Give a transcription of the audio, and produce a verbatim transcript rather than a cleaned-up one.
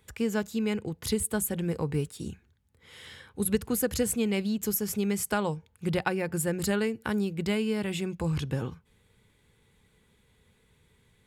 zatím jen u tři sta sedm obětí. U zbytku se přesně neví, co se s nimi stalo, kde a jak zemřeli, ani kde je režim pohřbil.